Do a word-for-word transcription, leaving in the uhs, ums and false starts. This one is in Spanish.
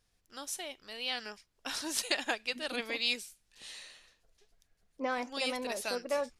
No sé, mediano. O sea, ¿a qué te referís? No, Es es muy tremendo. Yo estresante. creo